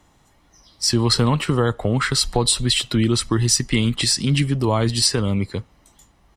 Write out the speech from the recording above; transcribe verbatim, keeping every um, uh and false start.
Se você não tiver conchas, pode substituí-las por recipientes individuais de cerâmica.